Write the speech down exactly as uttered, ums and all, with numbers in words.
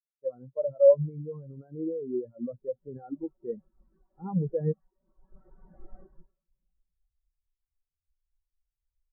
que van a emparejar a dos niños en un anime y dejarlo así al final porque, ah, mucha gente,